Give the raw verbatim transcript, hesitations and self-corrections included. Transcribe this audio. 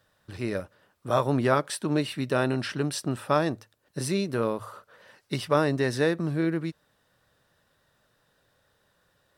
Lea, warum jagst du mich wie deinen schlimmsten Feind? Sieh doch, ich war in derselben Höhle wie